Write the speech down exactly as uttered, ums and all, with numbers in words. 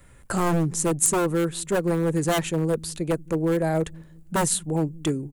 "Come," said Silver, struggling with his ashen lips to get the word out. "This won't do.